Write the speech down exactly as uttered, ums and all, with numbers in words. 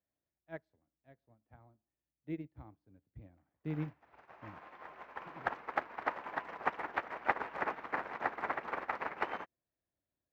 Excellent, excellent talent. Dee Dee Thompson at the piano. Dee Dee.